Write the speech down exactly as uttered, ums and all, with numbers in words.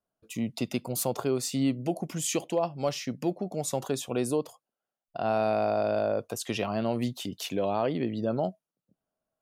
tu t'étais concentré aussi beaucoup plus sur toi. Moi, je suis beaucoup concentré sur les autres euh, parce que j'ai rien envie qu'il, qu'il leur arrive, évidemment.